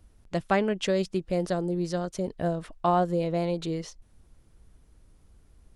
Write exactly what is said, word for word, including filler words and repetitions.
The final choice depends on the resultant of all the advantages.